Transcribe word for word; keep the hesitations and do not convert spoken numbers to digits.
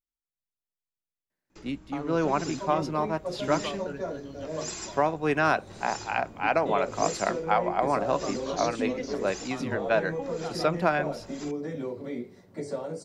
Do you, do you really want to be causing all that destruction? Probably not. I, I, I don't want to cause harm. I, I want to help people. I want to make people's life easier and better. So sometimes